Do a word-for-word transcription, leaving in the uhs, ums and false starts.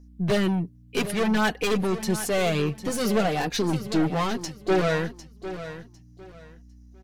then if you're not able to say, this is what I actually do want, or